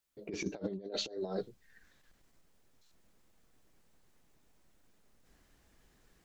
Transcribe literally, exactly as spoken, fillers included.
porque você está vendendo a sua imagem.